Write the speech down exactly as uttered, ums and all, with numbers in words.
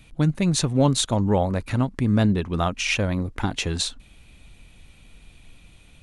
When things have once gone wrong, they cannot be mended without showing the patches.